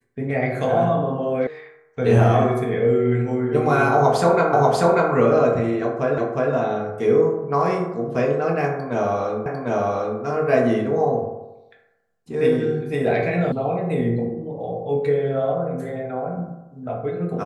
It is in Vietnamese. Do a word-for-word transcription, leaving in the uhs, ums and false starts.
Thì ngại khó À, lắm ông ơi. Thì vậy hả? thì ừ thôi. Nhưng mà ông học sáu năm ông học sáu năm rưỡi rồi thì ông phải ông phải là kiểu nói cũng phải nói năng nờ năng nờ nó ra gì đúng không? Chứ thì thì đại khái là nói thì cũng o- ok đó, nghe nói đọc viết nó cũng